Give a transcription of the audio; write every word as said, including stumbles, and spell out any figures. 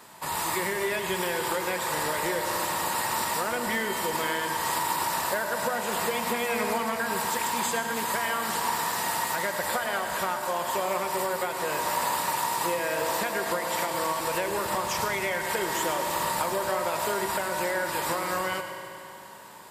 You can hear the engine there. It's right next to me right here. Running beautiful, man. Air compressor's maintaining one hundred sixty, seventy pounds. I got the cutout cock off, so I don't have to worry about the, the tender brakes coming on, but they work on straight air too, so I work on about thirty pounds of air just running around.